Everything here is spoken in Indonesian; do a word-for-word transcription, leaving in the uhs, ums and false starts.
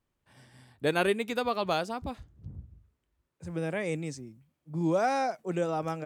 Dan hari ini kita bakal bahas apa? Sebenarnya ini sih, gua udah lama